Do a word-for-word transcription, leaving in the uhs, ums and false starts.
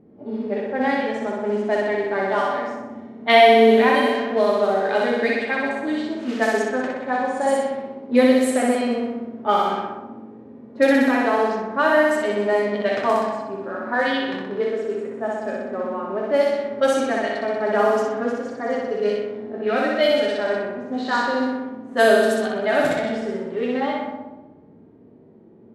You can get it for ninety this month when you spend thirty-five dollars. And you added a couple of our other great travel solutions. You've got this perfect travel set. You end up spending um, two hundred five dollars in products, and then that qualifies you for a party. You can get this week's success to go along with it. Plus, you've got that twenty-five dollars in hostess credit to get a few other things or start with Christmas shopping. So just let me know if you're interested in doing that.